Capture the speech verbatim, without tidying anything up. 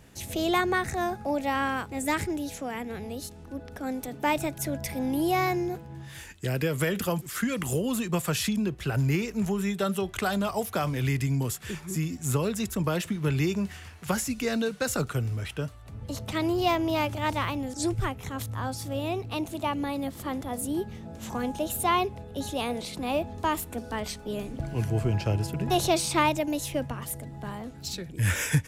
ich Fehler mache oder Sachen, die ich vorher noch nicht gut konnte, weiter zu trainieren. Ja, der Weltraum führt Rose über verschiedene Planeten, wo sie dann so kleine Aufgaben erledigen muss. Mhm. Sie soll sich zum Beispiel überlegen, was sie gerne besser können möchte. Ich kann hier mir gerade eine Superkraft auswählen. Entweder meine Fantasie, freundlich sein, ich lerne schnell Basketball spielen. Und wofür entscheidest du dich? Ich entscheide mich für Basketball. Schön.